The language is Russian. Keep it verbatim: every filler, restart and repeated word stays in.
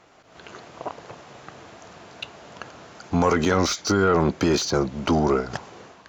моргенштерн песня дура